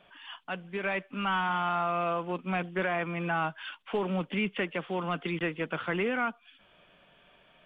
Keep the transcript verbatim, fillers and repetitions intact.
отбирать на... Вот мы отбираем и на форму тридцать, а форма тридцать это холера.